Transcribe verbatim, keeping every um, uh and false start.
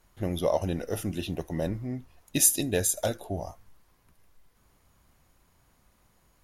so auch in den öffentlichen Dokumenten, ist indes Alcoa.